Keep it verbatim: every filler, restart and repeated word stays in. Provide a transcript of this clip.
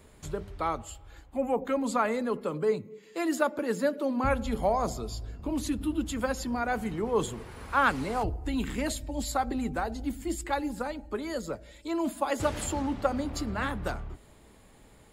Os deputados. Convocamos a Enel também. Eles apresentam um mar de rosas, como se tudo tivesse maravilhoso. A ANEEL tem responsabilidade de fiscalizar a empresa e não faz absolutamente nada.